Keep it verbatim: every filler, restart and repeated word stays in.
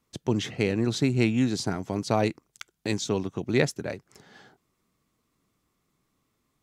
It's a bunch here, and you'll see here user sound fonts. I installed a couple yesterday.